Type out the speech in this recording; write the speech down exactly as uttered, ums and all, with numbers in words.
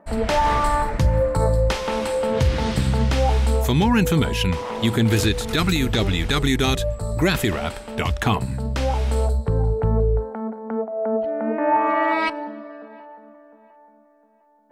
For more information, you can visit w w w dot graphirap dot com.